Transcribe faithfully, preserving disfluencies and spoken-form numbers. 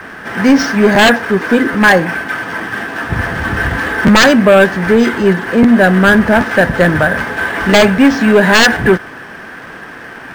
This you have to fill my. My birthday is in the month of September. Like this you have to